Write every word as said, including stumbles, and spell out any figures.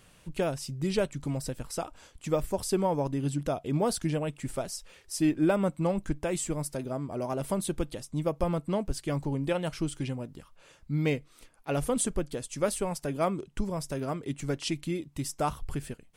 En tout cas, si déjà tu commences à faire ça, tu vas forcément avoir des résultats. Et moi, ce que j'aimerais que tu fasses, c'est là maintenant que tu ailles sur Instagram. Alors à la fin de ce podcast, n'y va pas maintenant parce qu'il y a encore une dernière chose que j'aimerais te dire. Mais à la fin de ce podcast, tu vas sur Instagram, tu ouvres Instagram et tu vas checker tes stars préférées.